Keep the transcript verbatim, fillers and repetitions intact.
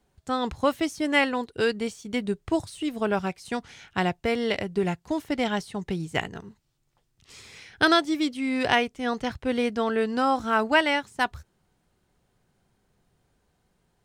Certains professionnels ont, eux, décidé de poursuivre leur action à l'appel de la Confédération paysanne. Un individu a été interpellé dans le nord à Wallers après